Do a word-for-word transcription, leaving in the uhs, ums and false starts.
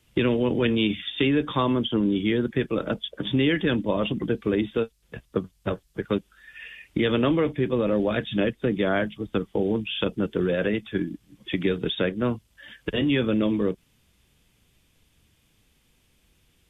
you know, when you see the comments and when you hear the people, it's, it's near to impossible to police it because you have a number of people that are watching out the guards with their phones sitting at the ready to, to give the signal. Then you have a number of